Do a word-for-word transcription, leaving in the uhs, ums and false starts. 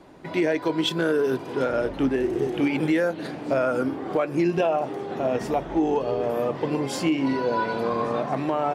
High Commissioner uh, to the to India, uh, Puan Hilda uh, selaku uh, pengerusi uh, A M A